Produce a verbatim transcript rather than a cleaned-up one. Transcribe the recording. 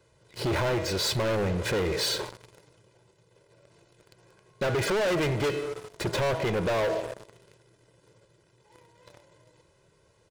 He hides a smiling face. Now, before I even get to talking about